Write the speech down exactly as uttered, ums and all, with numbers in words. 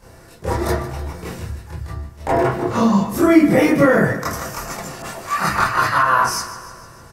Free paper!